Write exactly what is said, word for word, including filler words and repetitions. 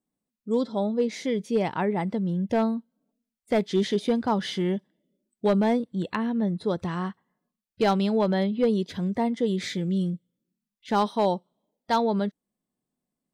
如同为世界而燃的明灯，在执事宣告时，我们以阿们作答，表明我们愿意承担这一使命。稍后，当我们